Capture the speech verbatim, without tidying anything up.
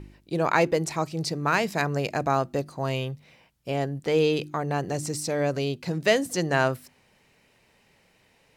you know, I've been talking to my family about Bitcoin, and they are not necessarily convinced enough.